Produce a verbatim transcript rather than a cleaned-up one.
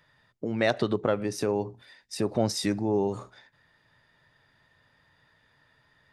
um método para ver se eu, se eu consigo